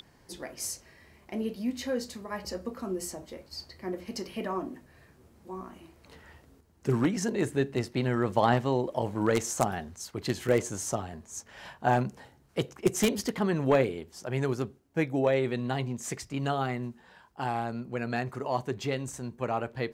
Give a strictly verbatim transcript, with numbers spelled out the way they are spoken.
race, and yet you chose to write a book on this subject, to kind of hit it head on. Why? The reason is that there's been a revival of race science, which is racist science. Um, it, it seems to come in waves. I mean, there was a big wave in nineteen sixty-nine um, when a man called Arthur Jensen put out a paper